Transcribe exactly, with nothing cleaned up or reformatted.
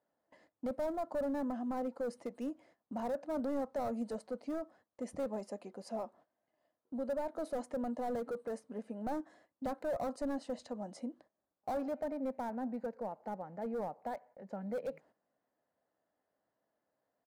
नेपालमा कोरोना महामारीको स्थिति भारतमा दुई हप्ता अघि जस्तो थियो त्यस्तै भइसकेको छ। बुधबारको स्वास्थ्य मन्त्रालयको प्रेस ब्रिफिङमा डाक्टर अर्चना श्रेष्ठ भन्छिन्, अहिले पनि नेपालमा विगतको हप्ता भन्दा यो हप्ता झन्डै एक